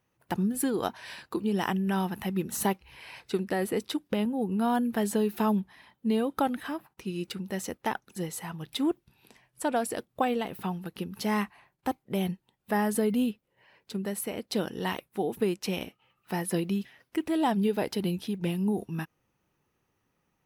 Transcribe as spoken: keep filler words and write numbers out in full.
tắm rửa cũng như là ăn no và thay bỉm sạch. Chúng ta sẽ chúc bé ngủ ngon và rời phòng. Nếu con khóc thì chúng ta sẽ tạm rời xa một chút. Sau đó sẽ quay lại phòng và kiểm tra, tắt đèn và rời đi. Chúng ta sẽ trở lại vỗ về trẻ và rời đi. Cứ thế làm như vậy cho đến khi bé ngủ mà.